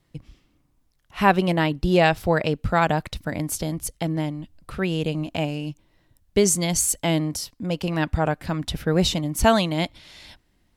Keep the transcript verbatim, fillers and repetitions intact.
having an idea for a product, for instance, and then creating a business and making that product come to fruition and selling it.